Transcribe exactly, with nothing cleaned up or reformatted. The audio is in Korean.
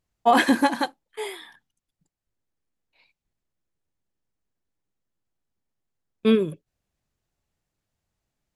어, 응.